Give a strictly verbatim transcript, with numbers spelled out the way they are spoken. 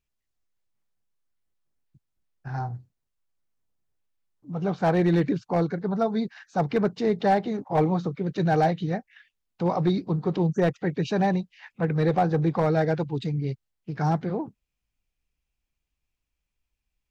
हाँ, मतलब सारे रिलेटिव्स कॉल करके, मतलब अभी सबके बच्चे क्या है कि ऑलमोस्ट सबके बच्चे नालायक ही है, तो अभी उनको तो उनसे एक्सपेक्टेशन है नहीं, बट मेरे पास जब भी कॉल आएगा तो पूछेंगे कि कहाँ पे हो.